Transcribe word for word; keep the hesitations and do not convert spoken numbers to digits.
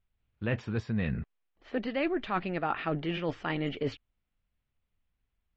Let's listen in. So today we're talking about how digital signage is